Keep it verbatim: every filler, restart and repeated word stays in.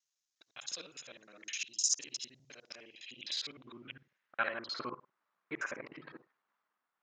After the final she stated that I feel so good, I am so excited.